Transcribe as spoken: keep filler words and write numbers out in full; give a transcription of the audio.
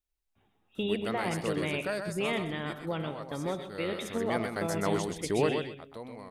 He planned to make Vienna one of the most beautiful of her cities.